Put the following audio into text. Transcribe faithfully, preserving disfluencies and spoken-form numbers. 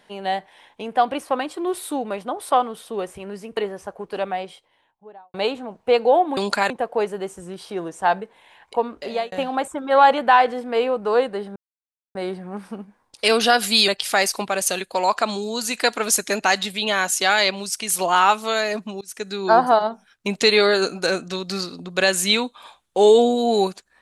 né? Então, principalmente no sul, mas não só no sul, assim, nos empresas, essa cultura mais rural mesmo, pegou muito, um cara... muita coisa desses estilos, sabe? Como... É... E aí tem umas similaridades meio doidas mesmo. Eu já vi é que faz comparação, ele coloca música pra você tentar adivinhar se ah, é música eslava, é música do, uhum. do interior do, do, do Brasil, ou